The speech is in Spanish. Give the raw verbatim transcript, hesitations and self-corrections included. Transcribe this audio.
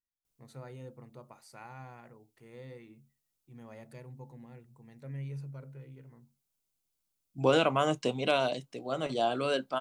no se vaya de pronto a pasar o qué, y, y me vaya a caer un poco mal. Coméntame ahí esa parte de ahí, hermano. Bueno, hermano, este, mira, este, bueno, ya lo del pan